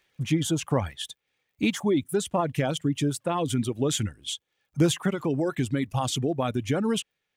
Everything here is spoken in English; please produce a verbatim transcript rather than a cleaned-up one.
Jesus Christ. Each week, this podcast reaches thousands of listeners. This critical work is made possible by the generous